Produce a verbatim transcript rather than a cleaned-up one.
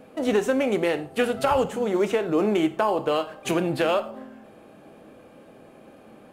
自己的生命里面，就是造出有一些伦理道德准则。